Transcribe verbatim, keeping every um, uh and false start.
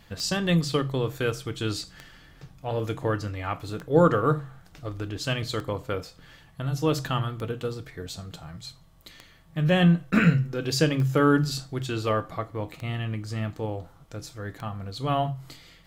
ascending circle of fifths, which is all of the chords in the opposite order of the descending circle of fifths. And that's less common, but it does appear sometimes. And then the descending thirds, which is our Pachelbel canon example, that's very common as well.